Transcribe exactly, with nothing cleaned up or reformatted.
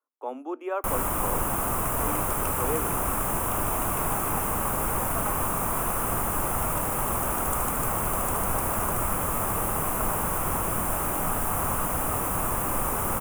কম্বোডিয়াৰ পক্ষ হৈয়ে গৈছে।